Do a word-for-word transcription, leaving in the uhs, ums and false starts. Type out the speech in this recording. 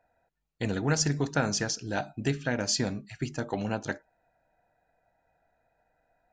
En algunas circunstancias, la deflagración es vista como un atractivo.